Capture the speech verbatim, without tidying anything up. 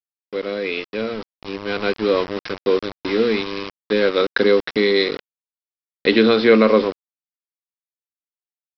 fuera de ella y me han ayudado mucho en todo sentido y de verdad creo que ellos han sido la razón